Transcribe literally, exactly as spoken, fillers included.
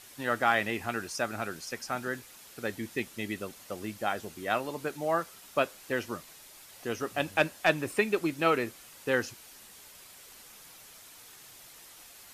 you know, a guy in eight hundred to seven hundred to six hundred, because I do think maybe the, the league guys will be out a little bit more, but there's room. There's room. And, and, and the thing that we've noted, there's